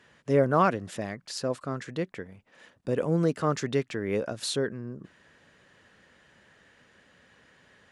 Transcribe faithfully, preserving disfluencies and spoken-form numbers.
They are not, in fact, self-contradictory, but only contradictory of certain